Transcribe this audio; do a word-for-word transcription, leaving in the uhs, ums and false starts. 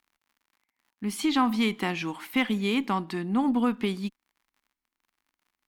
Le six janvier est un jour férié dans de nombreux pays.